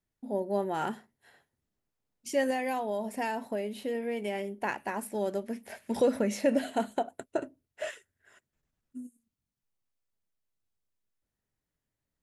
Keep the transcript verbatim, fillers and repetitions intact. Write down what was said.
活过吗？现在让我再回去瑞典，打打死我都不不会回去的。